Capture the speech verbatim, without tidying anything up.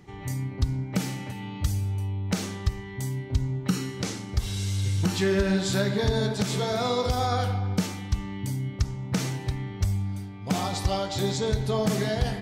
Moet je zeggen, het is wel raar, maar straks is het toch echt.